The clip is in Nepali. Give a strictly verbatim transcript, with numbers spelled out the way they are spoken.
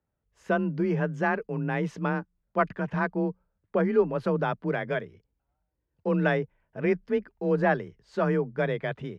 सन् दुई हजार उन्नाइसमा पटकथाको पहिलो मसौदा पुरा गरे। उनलाई ऋत्विक ओजाले सहयोग गरेका थिए।